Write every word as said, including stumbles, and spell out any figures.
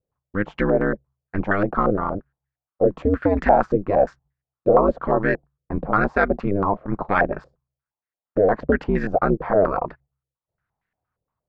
Rich DeRitter and Charlie Conrad, or two fantastic guests, Doris Corbett and Tana Sabatino from Clydus. Their expertise is unparalleled.